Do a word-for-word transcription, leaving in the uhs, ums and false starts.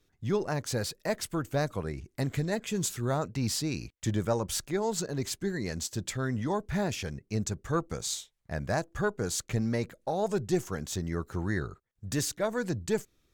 You'll access expert faculty and connections throughout D C to develop skills and experience to turn your passion into purpose. And that purpose can make all the difference in your career. Discover the difference.